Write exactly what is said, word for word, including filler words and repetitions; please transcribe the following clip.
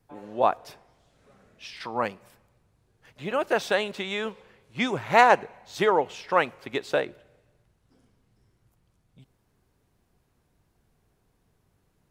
what? Strength. Do you know what that's saying to you? You had zero strength to get saved.